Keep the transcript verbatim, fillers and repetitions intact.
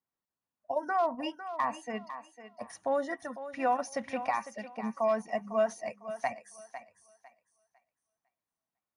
Although a weak acid, exposure to pure citric acid can cause adverse effects.